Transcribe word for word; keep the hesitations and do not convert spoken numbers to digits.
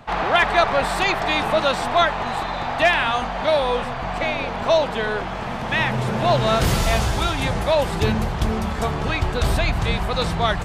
Rack up a safety for the Spartans. Down goes Kane Coulter, Max Bullock, and William Golston complete the safety for the Spartans.